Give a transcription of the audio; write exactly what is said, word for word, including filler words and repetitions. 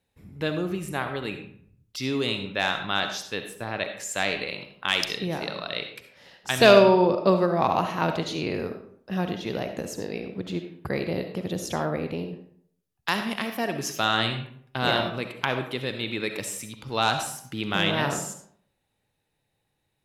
the movie's not really doing that much that's that exciting. I did yeah. feel like. I so mean, overall, how did you how did you like this movie? Would you grade it? Give it a star rating? I mean, I thought it was fine. Um, yeah. Like I would give it maybe like a C plus, B minus.